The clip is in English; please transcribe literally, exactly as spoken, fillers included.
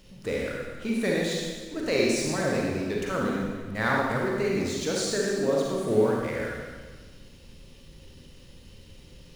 There, he finished with a smilingly determined, now everything is just as it was before air.